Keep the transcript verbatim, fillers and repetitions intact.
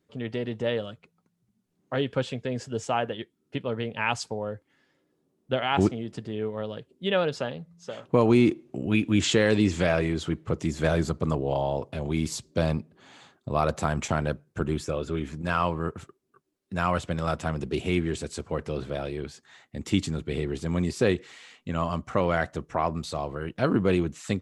in your day to day, like, are you pushing things to the side that you, people are being asked for, they're asking we, you to do, or like, you know what I'm saying? So, well, we, we, we share these values. We put these values up on the wall, and we spent a lot of time trying to produce those. We've now, now we're spending a lot of time with the behaviors that support those values and teaching those behaviors. And when you say, you know, I'm proactive problem solver, everybody would think